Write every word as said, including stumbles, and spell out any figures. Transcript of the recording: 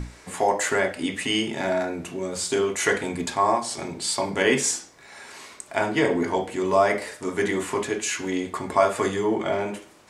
four track E P, and we're still tracking guitars and some bass. And yeah, we hope you like the video footage we compile for you, and